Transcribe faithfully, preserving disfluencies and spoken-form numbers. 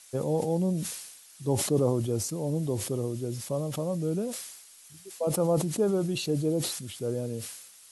E, o, onun doktora hocası, onun doktora hocası falan falan böyle matematikte böyle bir şecere tutmuşlar yani.